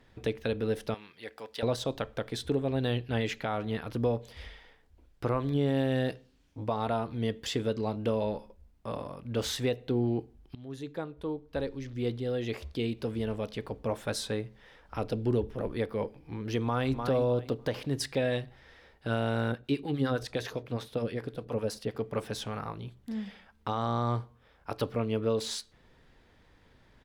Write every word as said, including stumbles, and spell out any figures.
ty, které byly v tom jako těleso, tak taky studovali na ješkárně a to bylo pro mě Bára mě přivedla do, do světu muzikantů, které už věděli, že chtějí to věnovat jako profesi a to budou pro, jako, že mají to, to technické uh, i umělecké schopnost to, jako to provést jako profesionální. Hmm. A, a to pro mě byl